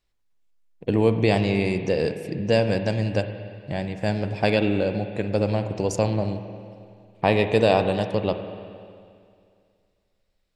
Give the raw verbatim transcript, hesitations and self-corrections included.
الويب يعني ده ده ده من ده، يعني فاهم الحاجة اللي ممكن بدل ما انا كنت بصمم حاجة كده اعلانات ولا